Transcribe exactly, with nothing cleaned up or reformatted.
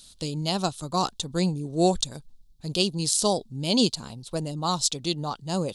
They never forgot to bring me water, and gave me salt many times when their master did not know it.